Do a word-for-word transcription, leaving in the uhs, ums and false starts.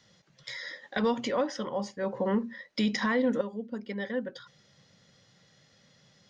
Aber auch die äußeren Auswirkungen, die Italien und Europa generell betreffen.